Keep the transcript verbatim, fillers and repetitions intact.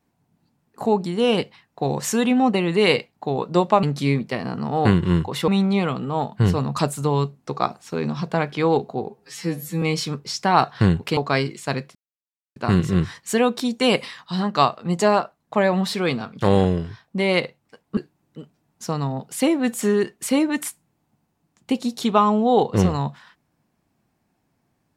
講義でこう数理モデルでこうドーパミン研究みたいなのを、うんうん、こう小民ニューロンのその活動とか、うん、そういうの働きをこう説明 し, した公開されてたんですよ、うんうん、それを聞いてあなんかめちゃこれ面白いなみたいなでその生物生物的基盤を、うん、その